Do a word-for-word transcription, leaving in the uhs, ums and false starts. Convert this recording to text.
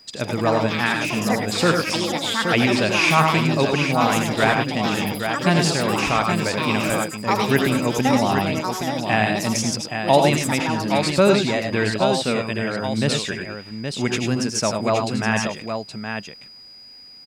of the relevant actions on the surface. I use a shocking opening line to grab attention, not necessarily shocking, but you know, a, a gripping opening line. Uh, and since all the information isn't exposed yet, there is also an air of mystery, which lends itself well to magic.